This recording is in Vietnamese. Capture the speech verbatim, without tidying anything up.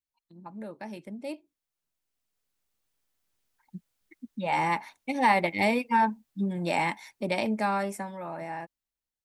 Không được á thì tính tiếp. Dạ, chắc là để ờ, ừ, dạ thì để em coi xong rồi, à,